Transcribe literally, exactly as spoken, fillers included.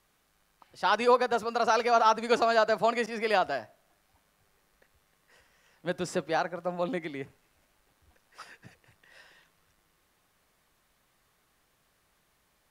शादी हो गया दस पंद्रह साल के बाद आदमी को समझ आता है फोन किस चीज के लिए आता है। मैं तुझसे प्यार करता हूं बोलने के लिए।